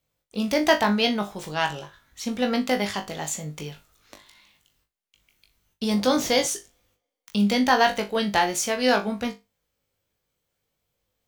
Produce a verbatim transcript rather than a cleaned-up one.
Intenta también no juzgarla, simplemente déjatela sentir. Y entonces intenta darte cuenta de si ha habido algún pensamiento